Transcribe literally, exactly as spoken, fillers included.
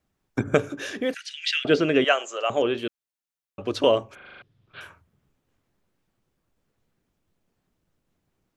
因为他从小就是那个样子，然后我就觉得不错。